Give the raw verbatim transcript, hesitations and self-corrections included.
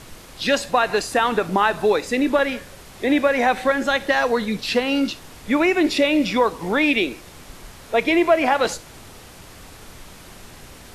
just by the sound of my voice. Anybody, anybody have friends like that where you change? You even change your greeting. Like anybody have a